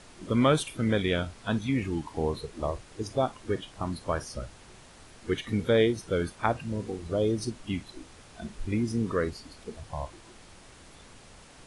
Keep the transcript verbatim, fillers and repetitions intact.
The most familiar and usual cause of love is that which comes by sight, which conveys those admirable rays of beauty and pleasing graces to the heart.